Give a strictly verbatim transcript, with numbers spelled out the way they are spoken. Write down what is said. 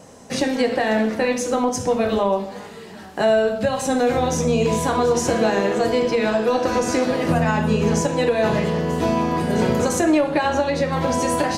Všem dětem, kterým se to moc povedlo. Byla jsem nervózní sama za sebe, za děti, ale bylo to prostě úplně parádní. Zase mě dojali. Zase mě ukázali, že mám prostě strašně